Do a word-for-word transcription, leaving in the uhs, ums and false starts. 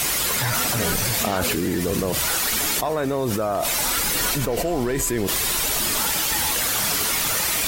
Actually, we don't know. All I know is that the whole racing